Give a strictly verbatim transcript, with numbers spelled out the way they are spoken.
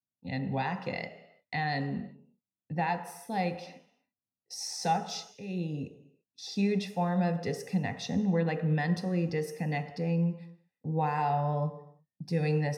and whack it. And that's like such a huge form of disconnection. We're like mentally disconnecting while doing this